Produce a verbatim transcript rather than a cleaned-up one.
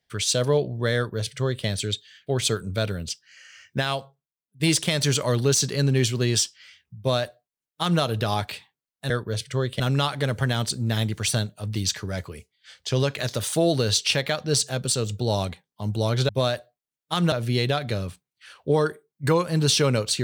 for several rare respiratory cancers for certain veterans. Now, these cancers are listed in the news release, but I'm not a doc and respiratory cancer. I'm not going to pronounce ninety percent of these correctly. To look at the full list, check out this episode's blog on blogs, but I'm not V A dot gov, or go into the show notes here.